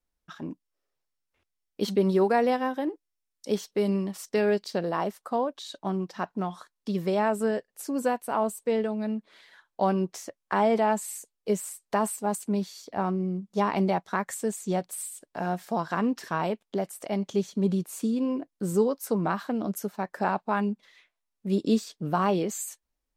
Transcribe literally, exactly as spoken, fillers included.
machen. Ich bin Yogalehrerin, ich bin Spiritual Life Coach und habe noch diverse Zusatzausbildungen, und all das ist das, was mich ähm, ja in der Praxis jetzt äh, vorantreibt, letztendlich Medizin so zu machen und zu verkörpern, wie ich weiß,